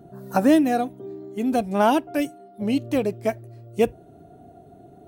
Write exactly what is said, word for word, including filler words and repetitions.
அதே நேரம் இந்த நாட்டை மீட்டெடுக்க எத்